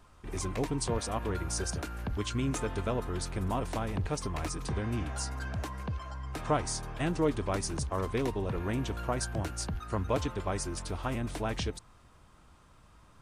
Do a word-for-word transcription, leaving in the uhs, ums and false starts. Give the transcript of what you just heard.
is an open-source operating system, which means that developers can modify and customize it to their needs. Price: Android devices are available at a range of price points, from budget devices to high-end flagships.